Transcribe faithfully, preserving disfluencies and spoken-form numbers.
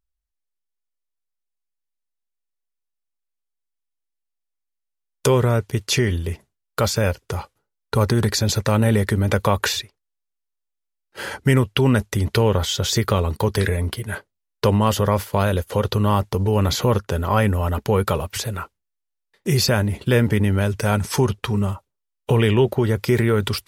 Tora Piccilli, Caserta, tuhatyhdeksänsataaneljäkymmentäkaksi. Minut tunnettiin Torassa Sikalan kotirenkinä, Tommaso Raffaele Fortunato Buonasorten ainoana poikalapsena. Isäni, lempinimeltään Fortuna, oli luku- ja kirjoitustaidon